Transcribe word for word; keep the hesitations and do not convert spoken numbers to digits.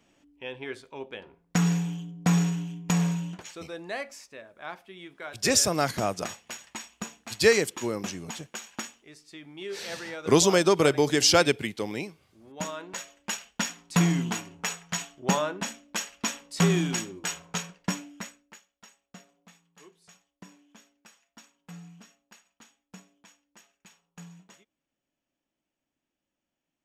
And here's open. So the next step after you've got Kde sa nachádza? Kde je v tvojom živote? Rozumej dobre, Boh je všade prítomný. One, two, one, two.